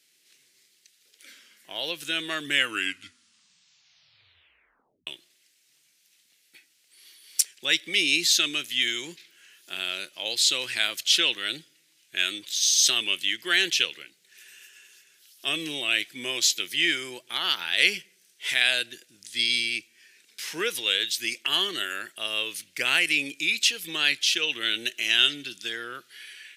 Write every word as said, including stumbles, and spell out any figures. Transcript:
All of them are married. Like me, some of you uh, also have children, and some of you grandchildren. Unlike most of you, I had the privilege, the honor of guiding each of my children and their